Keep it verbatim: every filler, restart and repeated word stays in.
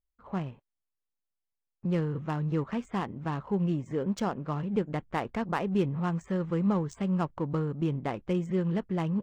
khỏe. Nhờ vào nhiều khách sạn và khu nghỉ dưỡng trọn gói được đặt tại các bãi biển hoang sơ với màu xanh ngọc của bờ biển Đại Tây Dương lấp lánh,